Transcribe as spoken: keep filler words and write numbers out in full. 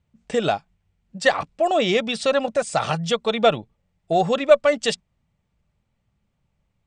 ଥିଲା ଯେ ଆପଣ ଏ ବିଷୟରେ ମୋତେ ସାହାଯ୍ୟ କରିବାରୁ ଓହରିବା ପାଇଁ ଚେଷ୍ଟା